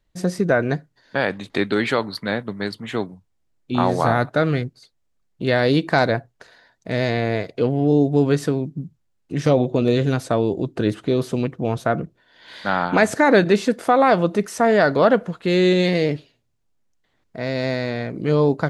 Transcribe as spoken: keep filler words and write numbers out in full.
necessidade, né? É, de ter dois jogos, né? Do mesmo jogo. Ao A. Exatamente. E aí, cara, é, eu vou, vou ver se eu jogo quando eles lançar o, o três, porque eu sou muito bom, sabe? Ah, Mas, cara, deixa eu te falar, eu vou ter que sair agora porque é, meu